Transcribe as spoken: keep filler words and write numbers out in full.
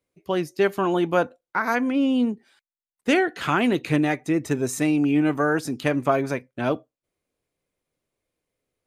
plays differently, but I mean, they're kind of connected to the same universe. And Kevin Feige was like, nope.